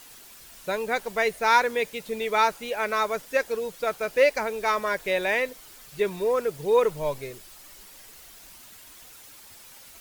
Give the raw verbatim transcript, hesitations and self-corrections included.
संघक बैसारमे किछु निवासी अनावश्यक रूपसँ ततेक हंगामा कयलनि जे मोन घोर भऽ गेल।